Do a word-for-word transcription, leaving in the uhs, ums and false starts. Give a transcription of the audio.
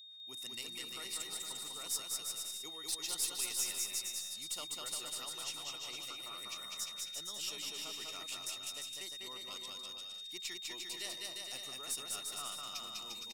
With the name your price from Progressive, it works just the way it says. You tell Progressive how much you want to pay for car insurance, and they'll show you coverage options that fit your budget. Get your quote today at progressive dot com.